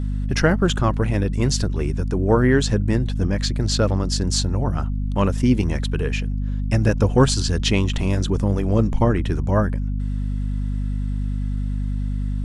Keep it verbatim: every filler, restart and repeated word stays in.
The trappers comprehended instantly that the warriors had been to the Mexican settlements in Sonora on a thieving expedition, and that the horses had changed hands with only one party to the bargain.